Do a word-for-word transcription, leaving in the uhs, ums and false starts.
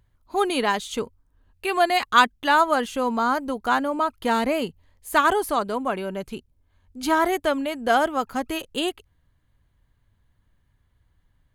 હું નિરાશ છું કે મને આટલા વર્ષોમાં દુકાનોમાં ક્યારેય સારો સોદો મળ્યો નથી, જ્યારે તમને દર વખતે એક